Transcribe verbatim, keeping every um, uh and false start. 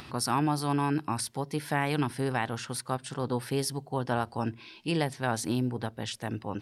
Az Amazonon, a Spotify-on, a fővároshoz kapcsolódó Facebook oldalakon, illetve az én budapesten pont